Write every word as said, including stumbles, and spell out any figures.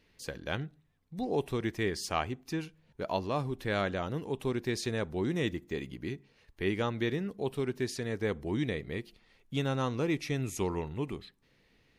sellem bu otoriteye sahiptir ve Allahu Teala'nın otoritesine boyun eğdikleri gibi peygamberin otoritesine de boyun eğmek inananlar için zorunludur.